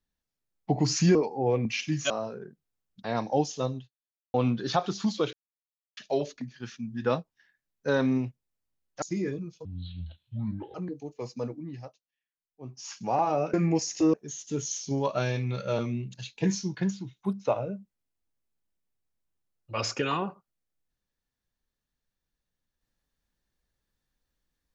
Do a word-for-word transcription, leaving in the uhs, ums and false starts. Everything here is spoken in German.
fokussiere und schließe naja, im Ausland. Und ich habe das Fußballspiel aufgegriffen wieder. Ähm, erzählen von einem Angebot, was meine Uni hat. Und zwar musste, ist es so ein, ähm, kennst du, kennst du Futsal? Was genau?